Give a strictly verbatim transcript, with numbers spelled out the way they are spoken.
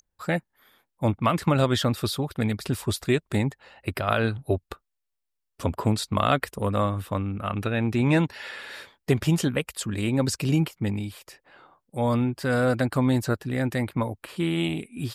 Und manchmal habe ich schon versucht, wenn ich ein bisschen frustriert bin, egal ob vom Kunstmarkt oder von anderen Dingen, den Pinsel wegzulegen, aber es gelingt mir nicht. Und äh, dann komme ich ins Atelier und denke mir, okay, ich